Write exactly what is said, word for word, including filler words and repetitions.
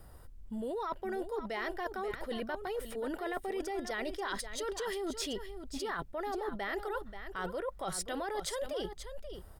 ମୁଁ ଆପଣଙ୍କୁ bank account ଖୋଲିବା ପାଇଁ ଫୋନ କଲା ପରେ ଯାଇ ଜାଣିକି ଆଶ୍ଚର୍ଯ୍ୟ ହେଉଛି ଯେ ଆପଣ ଆମ ବ୍ୟାଙ୍କର ଆଗରୁ କଷ୍ଟମର ଅଛନ୍ତି।